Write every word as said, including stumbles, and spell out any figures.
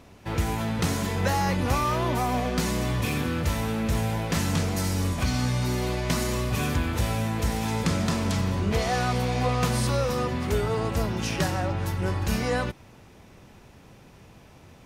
back home. Never was a problem child, not here.